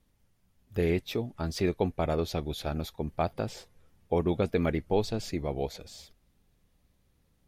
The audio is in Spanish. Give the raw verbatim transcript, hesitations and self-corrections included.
De hecho, han sido comparados a gusanos con patas, orugas de mariposas y babosas.